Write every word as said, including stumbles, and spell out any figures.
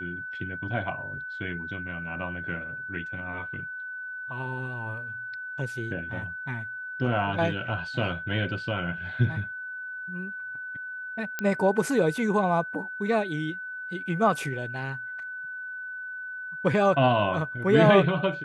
评的不太好，所以我就没有拿到那个 return offer。哦，可惜，对，哎哎，对啊，就哎觉得啊，算哎了，没有就算了。哎，嗯，哎，美国不是有一句话吗？不不要以以以貌取人呐、不要呃哦，不要不要以后